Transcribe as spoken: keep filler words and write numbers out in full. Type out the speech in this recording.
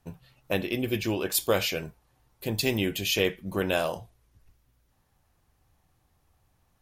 and individual expression continue to shape Grinnell.